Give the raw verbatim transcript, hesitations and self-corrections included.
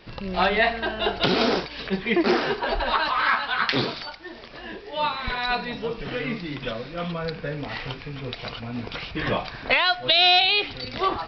Oh yeah. Wow, this is so crazy. Help me!